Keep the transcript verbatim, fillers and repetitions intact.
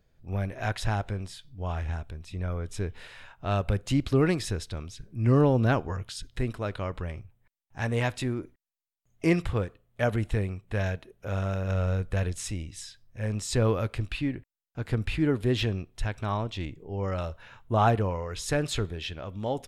When X happens, Y happens. You know, it's a, uh, but deep learning systems, neural networks, think like our brain, and they have to input everything that uh, that it sees. And so a computer, a computer vision technology, or a LiDAR or sensor vision of multiple